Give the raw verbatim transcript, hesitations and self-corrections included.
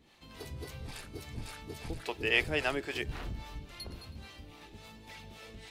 おっと、でかいナメクジ。